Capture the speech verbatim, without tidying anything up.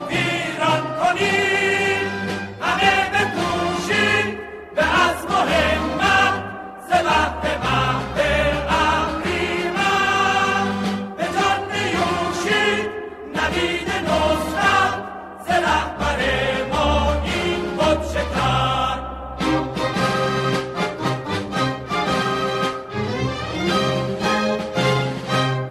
ویران کنیم همه بکوشیم به عزم و همت ز وقت وقت اهریمن به جان نیوشید نوید نصرت ز رهبر ما این بود شکر.